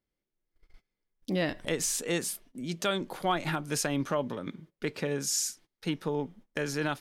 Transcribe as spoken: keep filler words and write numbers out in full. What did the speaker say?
Yeah. It's, it's, you don't quite have the same problem because people, there's enough